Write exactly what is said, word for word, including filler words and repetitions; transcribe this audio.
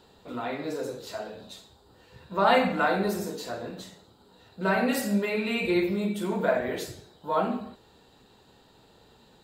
blindness as a challenge. Why blindness is a challenge? Blindness mainly gave me two barriers. One,